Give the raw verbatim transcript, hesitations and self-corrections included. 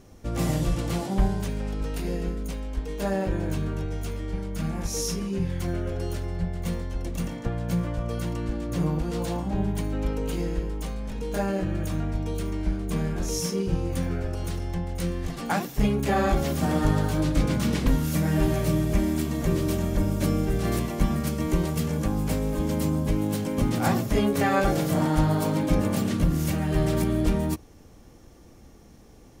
And it won't get better when I see her. No, it won't get better when I see her. I think I found a new friend. I think I found